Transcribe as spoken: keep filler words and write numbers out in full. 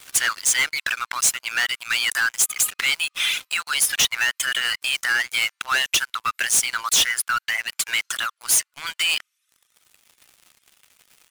u celoj zemlji, prema poslednjim merenjima jedanaest stepeni, jugoistočni vetar i dalje pojačan duba brzinom od šest do devet metara u sekundi.